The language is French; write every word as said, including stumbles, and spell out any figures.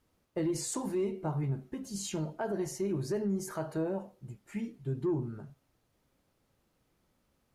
Elle est sauvée par une pétition adressée aux administrateurs du Puy-de-Dôme.